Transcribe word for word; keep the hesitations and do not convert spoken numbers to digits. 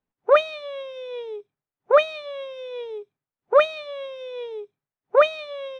Whee! Whee! Whee! Whee!